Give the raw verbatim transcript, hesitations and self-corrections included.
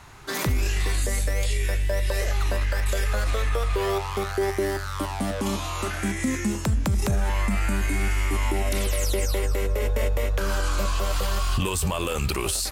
Los Malandros.